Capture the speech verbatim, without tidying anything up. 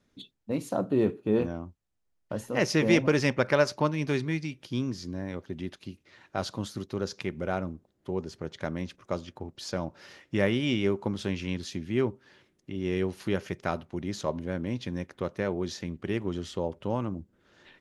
Nem saber, porque Não. faz É, tanto você vê, por tempo. exemplo, aquelas quando em dois mil e quinze, né, eu acredito que as construtoras quebraram todas praticamente por causa de corrupção. E aí eu, como sou engenheiro civil, e eu fui afetado por isso, obviamente, né, que estou até hoje sem emprego, hoje eu sou autônomo.